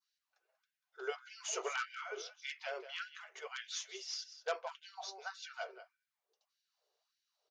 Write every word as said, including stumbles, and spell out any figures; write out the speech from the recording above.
Le pont sur la Meuse est un bien culturel suisse d'importance nationale.